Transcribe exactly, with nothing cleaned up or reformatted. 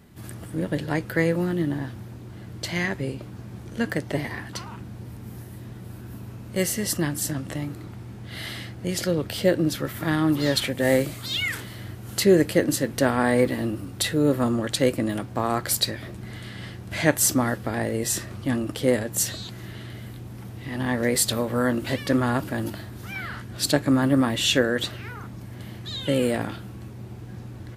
Really light gray one and a tabby. Look at that. Is this not something? These little kittens were found yesterday. Two of the kittens had died, and two of them were taken in a box to PetSmart by these young kids. And I raced over and picked them up and stuck them under my shirt. They uh,